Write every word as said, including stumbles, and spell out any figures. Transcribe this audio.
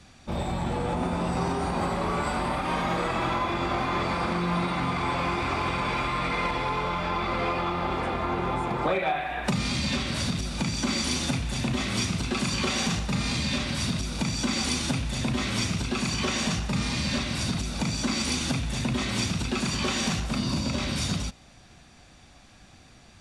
Playback.